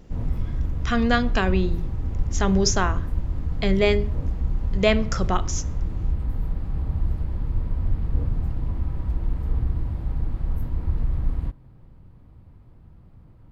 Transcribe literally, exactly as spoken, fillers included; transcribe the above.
Panang Curry, Samosa, and Lamb, Lamb Kebabs.